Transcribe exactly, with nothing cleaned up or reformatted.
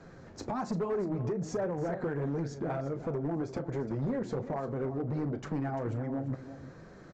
It's a possibility we did set a record, at least uh, for the warmest temperature of the year so far, but it will be in between hours. We won't